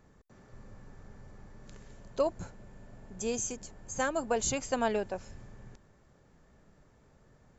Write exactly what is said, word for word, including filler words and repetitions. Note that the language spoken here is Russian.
топ десять самых больших самолетов